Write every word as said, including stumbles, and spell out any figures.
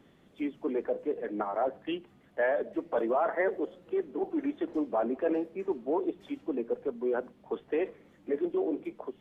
चीज को लेकर के नाराज थी। जो परिवार है उसके दो पीढ़ी से कोई बालिका नहीं थी, तो वो इस चीज को लेकर के बेहद खुश थे। लेकिन जो उनकी खुशी